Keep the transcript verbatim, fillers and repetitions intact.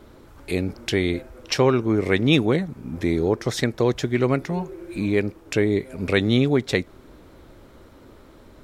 entre Cholgo y Reñihue, de otros ciento ocho kilómetros, y entre Reñihue y Chaitén